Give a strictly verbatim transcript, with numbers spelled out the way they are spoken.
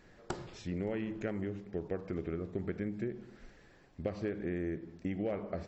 Si no hay cambios por parte de la autoridad competente, va a ser eh, igual a